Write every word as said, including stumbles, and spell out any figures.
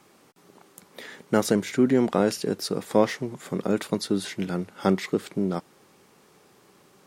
Nach seinem Studium reiste er zur Erforschung von altfranzösischen Handschriften nach